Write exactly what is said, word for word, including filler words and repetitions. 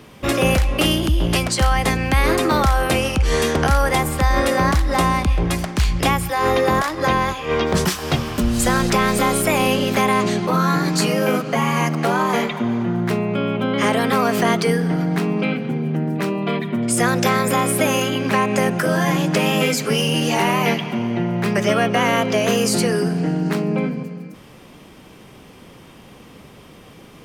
Enjoy the memory. Oh, that's la la life. That's la la life. Sometimes I say that I want you back, but I don't know if I do. Sometimes I sing about the good days we had, but there were bad days too.